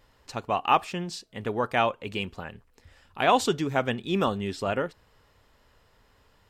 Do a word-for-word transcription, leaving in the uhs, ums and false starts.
talk about options, and to work out a game plan. I also do have an email newsletter.